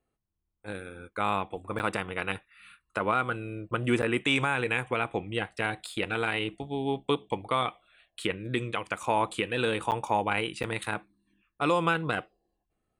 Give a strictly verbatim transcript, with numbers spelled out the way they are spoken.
เออก็ผมก็ไม่เข้าใจเหมือนกันนะแต่ว่ามันมัน utility มากเลยนะเวลาผมอยากจะเขียนอะไรปุ๊บปุ๊บปุ๊บผมก็เขียนดึงออกจากคอเขียนได้เลยคล้องคอไว้ใช่ไหมครับอารมณ์มันแบบ